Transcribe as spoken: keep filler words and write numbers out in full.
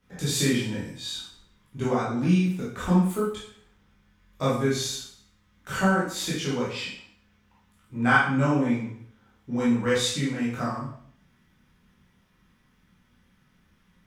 decision is. Do I leave the comfort of this current situation, not knowing when rescue may come?